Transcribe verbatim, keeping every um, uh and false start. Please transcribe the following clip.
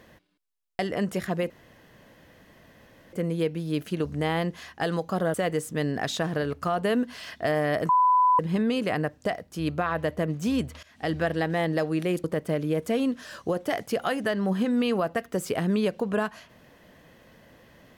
الانتخابات النيابية في لبنان المقرر السادس من الشهر القادم مهمة لأنها بتأتي بعد تمديد البرلمان لولاية متتاليتين، وتأتي أيضا مهمة وتكتسي أهمية كبرى